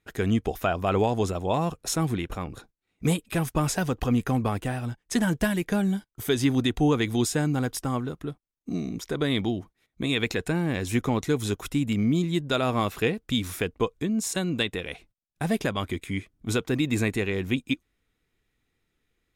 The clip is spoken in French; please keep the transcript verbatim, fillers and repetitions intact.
reconnu pour faire valoir vos avoirs sans vous les prendre. Mais quand vous pensez à votre premier compte bancaire, tu sais, dans le temps à l'école, là, vous faisiez vos dépôts avec vos scènes dans la petite enveloppe. Là. Hum, c'était bien beau. Mais avec le temps, ce vieux compte-là vous a coûté des milliers de dollars en frais, puis vous ne faites pas une scène d'intérêt. Avec la Banque Q, vous obtenez des intérêts élevés et